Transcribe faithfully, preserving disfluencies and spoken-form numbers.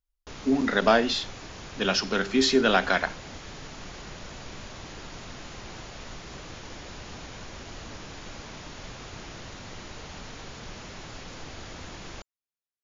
un rebaix de la superfície de la cara.